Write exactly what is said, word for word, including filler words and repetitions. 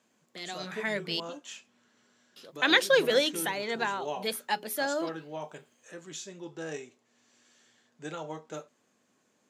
Bet so on her, baby. Much, I'm actually really excited about walk. this episode. I started walking every single day. Then I worked up